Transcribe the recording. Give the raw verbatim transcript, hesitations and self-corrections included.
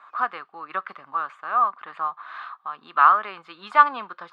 녹화되고 이렇게 된 거였어요. 그래서 어, 이 마을에 이제 이장님부터